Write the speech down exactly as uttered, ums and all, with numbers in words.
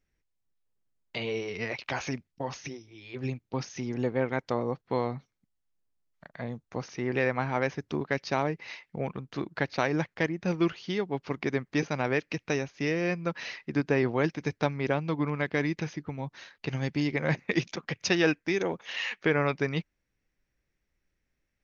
Eh, es casi imposible, imposible ver a todos, pues. Es imposible. Además, a veces tú cachabas, un- tú cachabas las caritas de urgido, pues porque te empiezan a ver qué estás haciendo y tú te das vuelta y te están mirando con una carita así como que no me pille, que no me... y tú cachai al tiro, pero no tenés